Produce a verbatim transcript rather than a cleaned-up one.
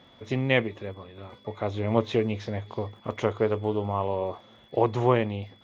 Znači ne bi trebali da pokazuju emocije od njih, se nekako očekuje da budu malo odvojeni